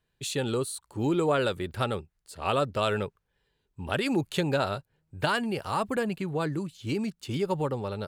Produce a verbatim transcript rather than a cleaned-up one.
విషయంలో స్కూల్ వాళ్ళ విధానం చాలా దారుణం, మరీ ముఖ్యంగా దానిని ఆపడానికి వాళ్ళు ఏమీ చెయ్యకపోవడం వలన.